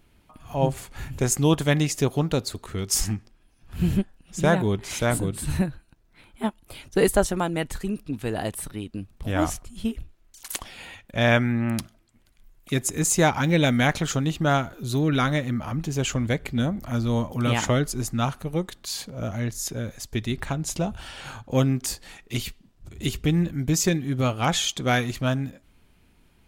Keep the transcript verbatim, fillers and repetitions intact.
auf das Notwendigste runterzukürzen. Sehr ja. gut, sehr gut. Ja, so ist das, wenn man mehr trinken will als reden. Prost. Ja. Ähm, jetzt ist ja Angela Merkel schon nicht mehr so lange im Amt, ist ja schon weg, ne? Also Olaf ja. Scholz ist nachgerückt äh, als äh, S P D-Kanzler und ich, ich bin ein bisschen überrascht, weil ich meine,